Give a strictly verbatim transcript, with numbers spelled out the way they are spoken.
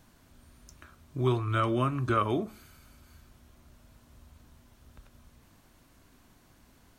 Will no one go?